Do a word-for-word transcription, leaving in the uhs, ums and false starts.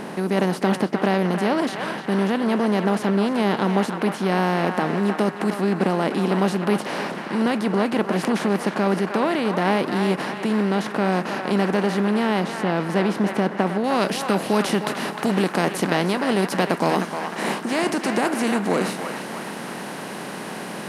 Ты уверена в том, что ты правильно делаешь, но неужели не было ни одного сомнения, а может быть, я там не тот путь выбрала, или, может быть, многие блогеры прислушиваются к аудитории, да, и ты немножко иногда даже меняешься в зависимости от того, что хочет публика от тебя. Не было ли у тебя такого? Я иду туда, где любовь.